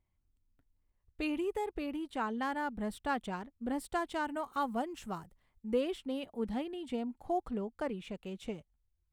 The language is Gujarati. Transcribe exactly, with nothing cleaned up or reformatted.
પેઢી દર પેઢી ચાલનારા ભ્રષ્ટાચાર, ભ્રષ્ટાચારનો આ વંશવાદ દેશને ઊધઈની જેમ ખોખલો કરી શકે છે.